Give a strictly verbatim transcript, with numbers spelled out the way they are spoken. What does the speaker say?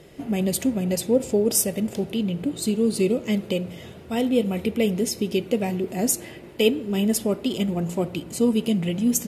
minus two, minus four, four, seven, fourteen into zero, zero and ten. While we are multiplying this, we get the value as ten, minus forty and one hundred forty. So we can reduce the